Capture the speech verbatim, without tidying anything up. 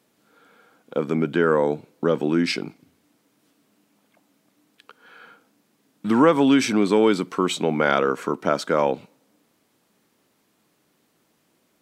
of the Madero Revolution. The revolution was always a personal matter for Pascal